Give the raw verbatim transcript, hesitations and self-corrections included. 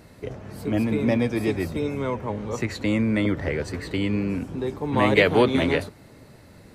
मैंने मैंने तुझे दे दी। में उठाऊंगा। सिक्सटीन नहीं उठाएगा, सिक्सटीन देखो महंगा है, बहुत महंगा है।